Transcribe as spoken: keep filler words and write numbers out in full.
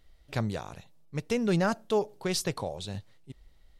cambiare, mettendo in atto queste cose.